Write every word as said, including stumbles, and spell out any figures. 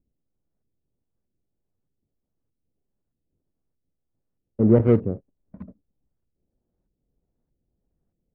El viaje hecho.